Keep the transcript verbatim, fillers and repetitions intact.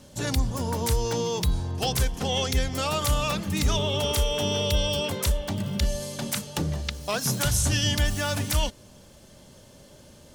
پا به پای من بیا، از نسیم دریا